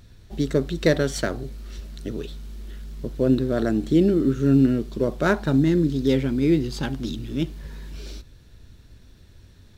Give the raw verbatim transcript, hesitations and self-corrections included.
Pique à ça. Et oui. Au point de Valentine, je ne crois pas quand même qu'il y ait jamais eu de sardines. Hein.